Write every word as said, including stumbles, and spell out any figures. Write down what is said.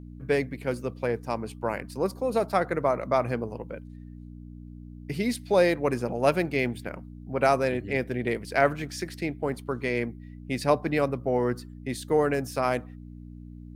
big because of the play of Thomas Bryant. So let's close out talking about, about him a little bit. He's played, what is it, eleven games now without mm-hmm. Anthony Davis, averaging sixteen points per game. He's helping you on the boards. He's scoring inside.